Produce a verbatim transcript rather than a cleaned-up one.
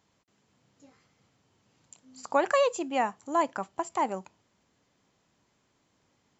сколько я тебя лайков поставил